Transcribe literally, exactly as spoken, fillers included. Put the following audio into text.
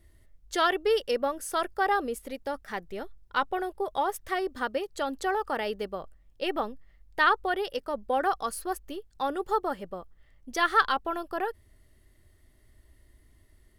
ଚର୍ବି ଏବଂ ଶର୍କରା ମିଶ୍ରିତ ଖାଦ୍ୟ ଆପଣଙ୍କୁ ଅସ୍ଥାୟୀ ଭାବେ ଚଞ୍ଚଳ କରାଇଦେବ ଏବଂ ତା'ପରେ ଏକ ବଡ଼ ଅସ୍ୱସ୍ତି ଅନୁଭବ ହେବ, ଯାହା ଆପଣଙ୍କର